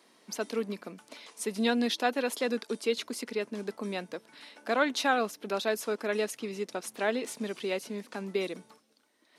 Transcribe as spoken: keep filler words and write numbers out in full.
сотрудникам. Соединенные Штаты расследуют утечку секретных документов. Король Чарльз продолжает свой королевский визит в Австралии с мероприятиями в Канберре.